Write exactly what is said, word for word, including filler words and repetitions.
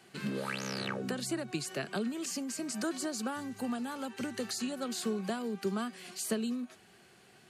Tercera pista. El mil cinc-cents dotze es va encomanar la protecció del soldà otomà Selim